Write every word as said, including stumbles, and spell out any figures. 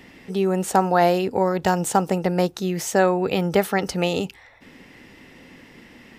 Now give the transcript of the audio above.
you in some way or done something to make you so indifferent to me.